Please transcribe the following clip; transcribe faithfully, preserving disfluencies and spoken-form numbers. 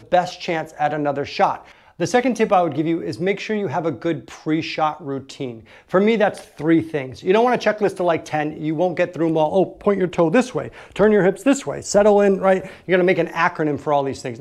best chance at another shot. The second tip I would give you is make sure you have a good pre-shot routine. For me, that's three things. You don't want a checklist of like ten. You won't get through them all. Oh, point your toe this way, turn your hips this way, settle in, right? You're gonna make an acronym for all these things.